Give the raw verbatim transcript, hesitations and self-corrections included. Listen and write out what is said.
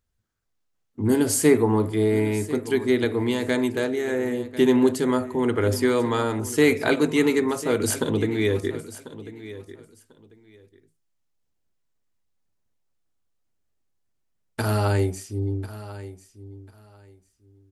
No lo sé, como No lo que sé, encuentro como que la comida acá que en encuentro que la comida Italia acá en tiene mucha más como Italia tiene mucha preparación, más más, no como sé, algo preparación, tiene que más, es no más sé, sabrosa, algo no tengo tiene que es idea más qué es. sabrosa, no tengo idea qué es. No tengo idea qué es. Ay, sí. Ay, sí, ay, sí.